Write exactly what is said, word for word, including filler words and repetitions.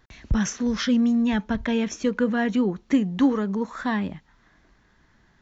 послушай меня пока я все говорю, ты дура глухая.